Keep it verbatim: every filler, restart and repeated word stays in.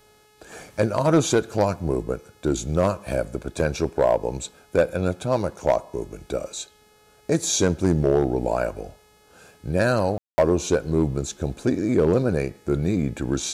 An auto-set clock movement does not have the potential problems that an atomic clock movement does. It's simply more reliable. Now, auto-set movements completely eliminate the need to